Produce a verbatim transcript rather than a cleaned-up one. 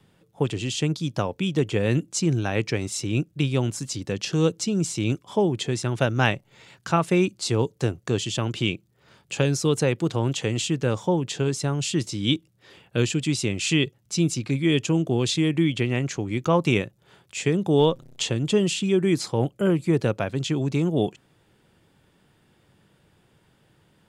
或者是生意倒闭的人进来转型，利用自己的车进行后车厢贩卖，咖啡、酒等各式商品，穿梭在不同城市的后车厢市集。而数据显示，近几个月中国失业率仍然处于高点，全国城镇失业率从二月的 百分之五点五